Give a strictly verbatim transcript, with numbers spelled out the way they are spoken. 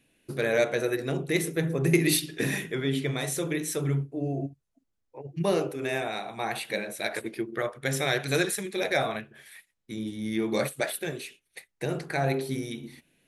super-herói, apesar dele não ter superpoderes, eu vejo que é mais sobre, sobre o, o, o manto, né? A, a máscara, saca? Do que o próprio personagem, apesar dele ser muito legal, né? E eu gosto bastante. Tanto, cara, que